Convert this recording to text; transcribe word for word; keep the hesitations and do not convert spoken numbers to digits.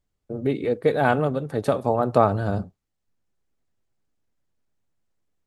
Bị kết án mà vẫn phải chọn phòng an toàn hả?